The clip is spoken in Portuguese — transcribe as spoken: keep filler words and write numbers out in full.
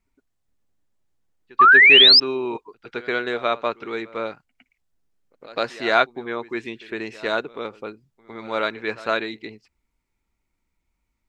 Eu tô querendo, eu tô querendo levar a patroa aí pra passear, comer uma coisinha diferenciada pra fazer, comemorar o aniversário aí que a gente